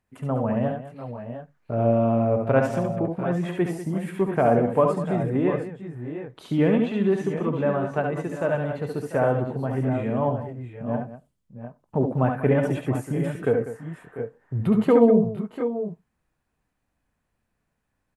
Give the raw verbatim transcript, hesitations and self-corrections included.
que não é. Uh, para ser um pouco mais específico, cara, eu posso dizer que antes desse problema estar necessariamente associado com uma religião, né, ou com uma crença específica, do que eu, do que eu